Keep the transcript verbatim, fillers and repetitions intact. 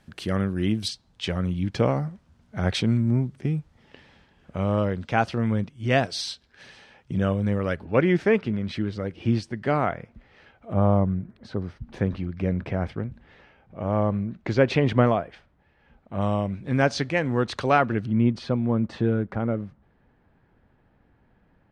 Keanu Reeves, Johnny Utah action movie. Uh, and Catherine went, yes. You know, and they were like, what are you thinking? And she was like, he's the guy. Um, so thank you again, Catherine. Um, because that changed my life. Um, and that's, again, where it's collaborative. You need someone to kind of